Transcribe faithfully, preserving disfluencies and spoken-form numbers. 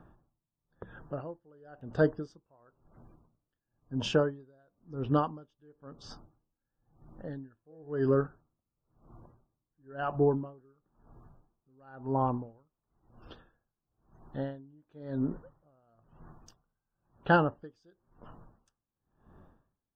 But hopefully I can take this apart and show you that there's not much difference in your four-wheeler, your outboard motor, the ride lawnmower. And you can uh, kind of fix it.